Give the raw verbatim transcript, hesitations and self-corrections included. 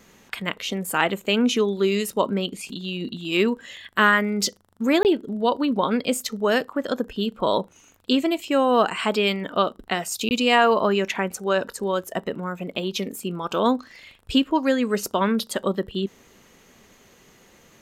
connection side of things. You'll lose what makes you you. And really what we want is to work with other people. Even if you're heading up a studio or you're trying to work towards a bit more of an agency model, people really respond to other people.